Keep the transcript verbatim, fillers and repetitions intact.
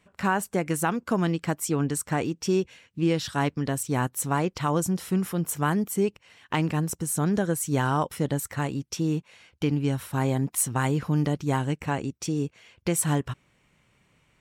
Cast der Gesamtkommunikation des K I T. Wir schreiben das Jahr zweitausendfünfundzwanzig, ein ganz besonderes Jahr für das K I T, denn wir feiern zweihundert Jahre K I T. Deshalb